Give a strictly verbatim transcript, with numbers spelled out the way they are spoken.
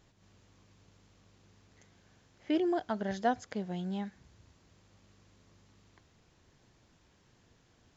фильмы о гражданской войне